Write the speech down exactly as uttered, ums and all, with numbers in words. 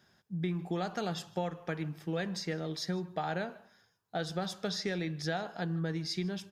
Vinculat a l'esport per influència del seu pare, es va especialitzar en medicina esportiva.